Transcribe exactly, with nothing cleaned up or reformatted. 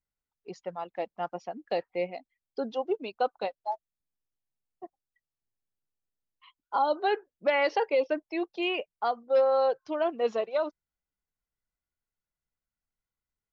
इस्तेमाल करना पसंद करते हैं। तो जो भी मेकअप करता अब मैं ऐसा कह सकती हूँ कि अब थोड़ा नजरिया